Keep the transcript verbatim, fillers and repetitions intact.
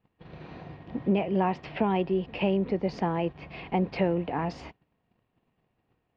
last Friday came to the site and told us